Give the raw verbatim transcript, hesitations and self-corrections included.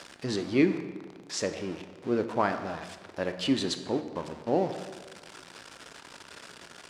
"Is it you?" said he, with a quiet laugh, "that accuses Pope of it all?"